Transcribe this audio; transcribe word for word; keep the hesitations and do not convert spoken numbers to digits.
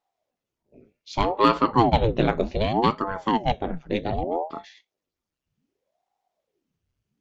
Se emplaza previamente la cocina en una taza de para freír alimentos.